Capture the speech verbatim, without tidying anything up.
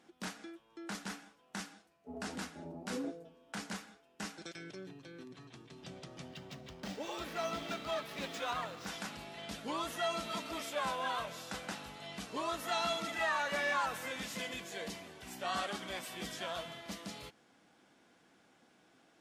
Uzalud me kot vječaš, uzalud pokušavaš, uzalud draga, ja se više ničeg starog ne sjećam.